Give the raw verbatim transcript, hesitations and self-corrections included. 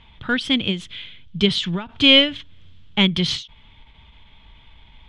person is disruptive and dis-